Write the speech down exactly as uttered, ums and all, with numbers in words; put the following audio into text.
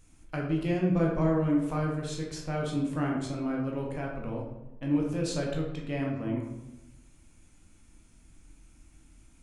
I began by borrowing five or six thousand francs on my little capital, and with this I took to gambling.